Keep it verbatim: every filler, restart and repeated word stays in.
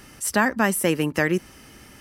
Start by saving thirty